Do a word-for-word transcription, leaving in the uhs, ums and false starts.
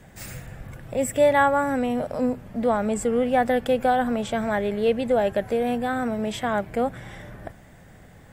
इसके अलावा हमें दुआ में ज़रूर याद रखेगा और हमेशा हमारे लिए भी दुआएं करते रहेगा। हम हमेशा आपको